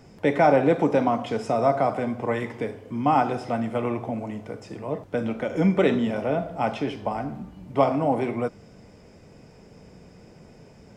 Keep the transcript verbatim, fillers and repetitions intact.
pe care le putem accesa dacă avem proiecte, mai ales la nivelul comunităților, pentru că în premieră acești bani, doar nouă virgulă